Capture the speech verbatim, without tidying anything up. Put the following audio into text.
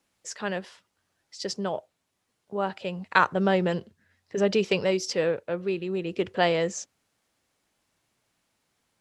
it's kind of, it's just not working at the moment, because I do think those two are really, really good players.